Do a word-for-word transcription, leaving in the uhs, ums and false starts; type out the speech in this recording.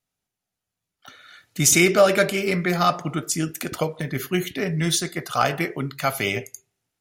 Die Seeberger GmbH produziert getrocknete Früchte, Nüsse, Getreide und Kaffee.